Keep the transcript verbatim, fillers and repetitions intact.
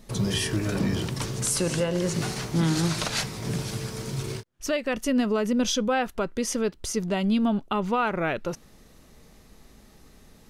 Сюрреализм. Сюрреализм. Угу. Свои картины Владимир Шибаев подписывает псевдонимом Аварра. Это